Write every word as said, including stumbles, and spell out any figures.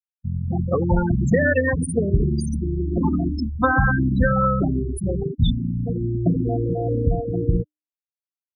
Oh, I didn't face to find your touch.